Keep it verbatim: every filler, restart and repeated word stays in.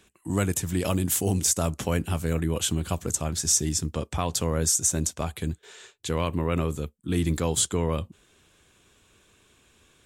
relatively uninformed standpoint, having only watched them a couple of times this season, but Pau Torres, the centre-back, and Gerard Moreno, the leading goal scorer,